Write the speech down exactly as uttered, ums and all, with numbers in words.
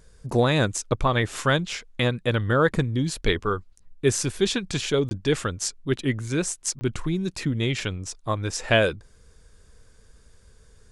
glance upon a French and an American newspaper is sufficient to show the difference which exists between the two nations on this head.